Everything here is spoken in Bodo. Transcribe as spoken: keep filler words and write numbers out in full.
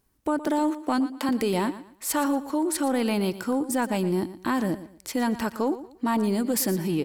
पत्राव पन्त थान्दैआ शाहुखौ सावरायलायनायखौ जागायनो आरो थिरांथाखौ मानिनो बोसोन होयो।